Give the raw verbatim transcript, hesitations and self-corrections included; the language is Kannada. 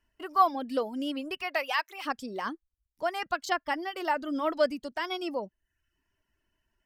ತಿರ್ಗೋ ಮೊದ್ಲು ನೀವ್ ಇಂಡಿಕೇಟರ್ ಯಾಕ್ರೀ ಹಾಕ್ಲಿಲ್ಲ? ಕೊನೇ ಪಕ್ಷ ಕನ್ನಡಿಲಾದ್ರೂ ನೋಡ್ಬೋದಿತ್ತು ತಾನೇ ನೀವು?